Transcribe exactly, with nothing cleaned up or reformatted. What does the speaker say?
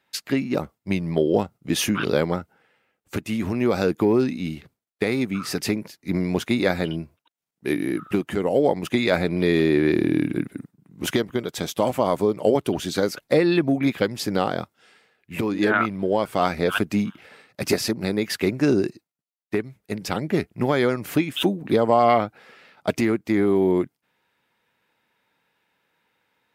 skriger min mor ved synet af mig, fordi hun jo havde gået i dagevis og tænkt, måske er han øh, blevet kørt over, måske er han øh, måske er han begyndt at tage stoffer og har fået en overdosis. Altså alle mulige grimme scenarier lod jeg ja. min mor og far have, fordi at jeg simpelthen ikke skænkede dem en tanke. Nu er jeg jo en fri fugl. Jeg var... Og det er jo... Det er jo